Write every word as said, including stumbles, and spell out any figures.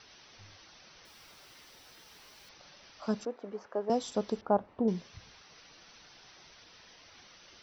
Хочу тебе сказать, что ты картун.